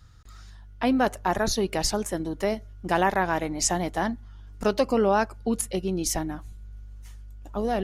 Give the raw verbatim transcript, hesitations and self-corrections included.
Hainbat arrazoik azaltzen dute, Galarragaren esanetan, protokoloak huts egin izana. Hau da